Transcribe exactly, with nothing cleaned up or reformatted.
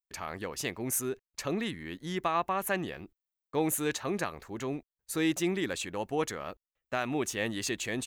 厂有限公司成立于一八八三年，公司成长途中虽经历了许多波折，但目前已是全